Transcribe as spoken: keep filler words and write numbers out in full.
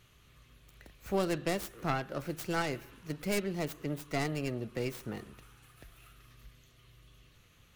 For the best part of its life, the table has been standing in the basement.